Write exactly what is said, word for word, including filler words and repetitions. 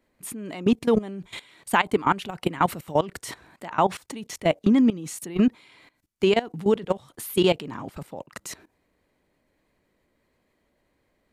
Ermittlungen seit dem Anschlag genau verfolgt. Der Auftritt der Innenministerin, der wurde doch sehr genau verfolgt.